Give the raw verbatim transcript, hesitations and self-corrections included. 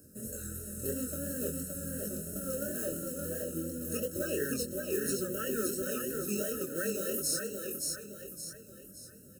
For the players, players, as a reminder of the light of bright lights.